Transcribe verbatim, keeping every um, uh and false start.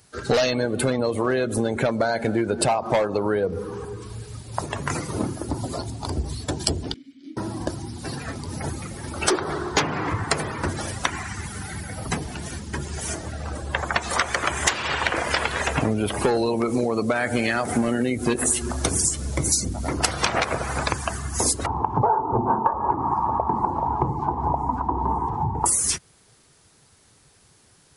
lay them in between those ribs, and then come back and do the top part of the rib. We'll just pull a little bit more of the backing out from underneath it.